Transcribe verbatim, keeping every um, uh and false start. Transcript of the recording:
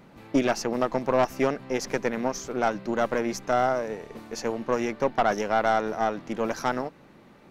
Y la segunda comprobación es que tenemos la altura prevista eh, según proyecto para llegar al, al tiro lejano,